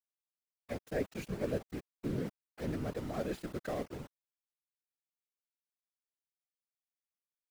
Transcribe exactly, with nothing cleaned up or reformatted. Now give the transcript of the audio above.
Er zeigte schon relativ früh eine mathematische Begabung.